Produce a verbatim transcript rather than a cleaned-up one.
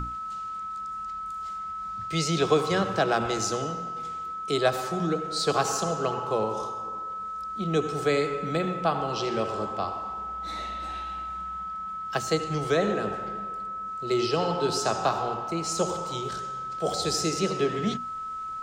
Puis il revient à la maison et la foule se rassemble encore. Ils ne pouvaient même pas manger leur repas. À cette nouvelle, les gens de sa parenté sortirent pour se saisir de lui.